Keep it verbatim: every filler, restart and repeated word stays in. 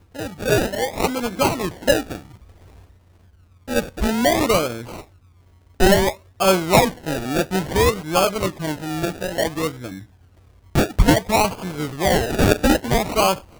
I'm an example person. The tomatoes or a roaster that preserves love and attention with the algorithm. Pop pastas as well. Pop sauce